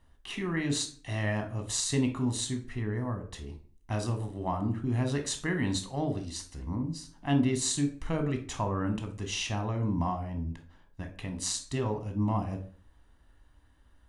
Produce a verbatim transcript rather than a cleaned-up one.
curious air of cynical superiority, as of one who has experienced all these things and is superbly tolerant of the shallow mind that can still admire